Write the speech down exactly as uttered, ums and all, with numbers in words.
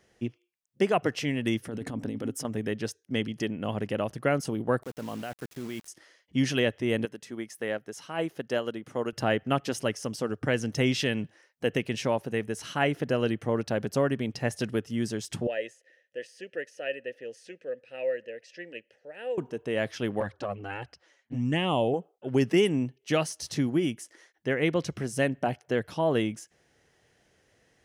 big opportunity for the company, but it's something they just maybe didn't know how to get off the ground. So we work with them on that for two weeks. Usually at the end of the two weeks, they have this high fidelity prototype, not just like some sort of presentation that they can show off, but they have this high fidelity prototype. It's already been tested with users twice. They're super excited. They feel super empowered. They're extremely proud that they actually worked on that. Now, within just two weeks, they're able to present back to their colleagues